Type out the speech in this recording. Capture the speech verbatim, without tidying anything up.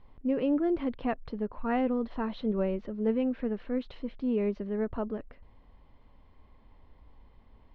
New England had kept to the quiet old-fashioned ways of living for the first fifty years of the Republic.